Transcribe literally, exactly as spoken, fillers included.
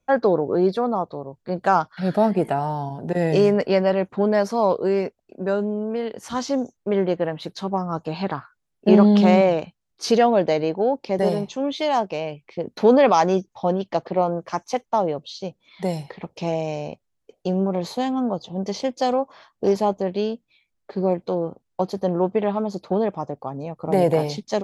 살도록, 의존하도록. 그러니까 대박이다. 네. 얘, 얘네를 보내서 의, 몇 밀, 사십 밀리그램씩 처방하게 해라. 음, 이렇게 지령을 내리고 걔들은 네. 충실하게 그 돈을 많이 버니까 그런 가책 따위 없이 네. 그렇게 임무를 수행한 거죠. 근데 실제로 의사들이 그걸 또 어쨌든 로비를 하면서 돈을 받을 거 아니에요. 그러니까 네네. 실제로